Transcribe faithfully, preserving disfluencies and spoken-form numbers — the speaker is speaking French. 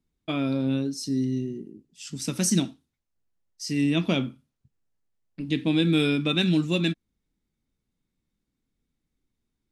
Euh, c'est, je trouve ça fascinant. C'est incroyable. À quel point même, euh, bah même on le voit même